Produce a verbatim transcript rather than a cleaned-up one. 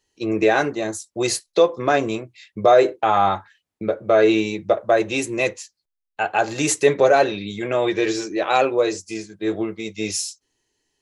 in the Andeans, we stopped mining by uh, by, by by this net, at least temporarily. You know, there's always this. There will be this